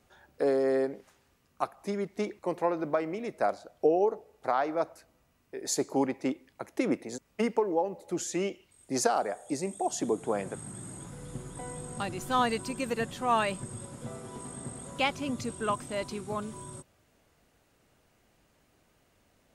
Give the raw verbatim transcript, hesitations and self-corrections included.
uh, activity controlled by militaries or private uh, security activities. People want to see this area. It's impossible to enter. I decided to give it a try. Getting to Block thirty-one